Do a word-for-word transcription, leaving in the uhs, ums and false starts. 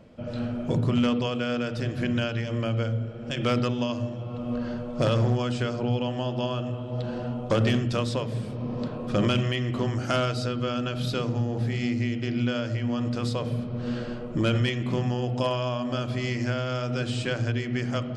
وكل ضلالة في النار. أما بعد، عباد الله، فهو شهر رمضان قد انتصف، فمن منكم حاسب نفسه فيه لله وانتصف، من منكم قام في هذا الشهر بحق